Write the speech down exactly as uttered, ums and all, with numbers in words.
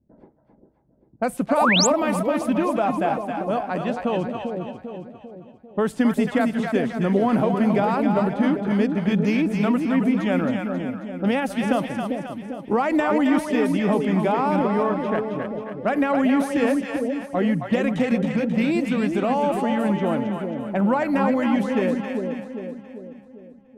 That's the problem. What am I supposed to do about that? Well, I just told you. First Timothy chapter six. Number one, hope in God. Number two, commit to good deeds. Number three, be generous. Let me ask you something. Right now where you sit, do you hope in God or your check check? Right now where you sit, are you dedicated to good deeds or is it all for your enjoyment? And right now where you sit,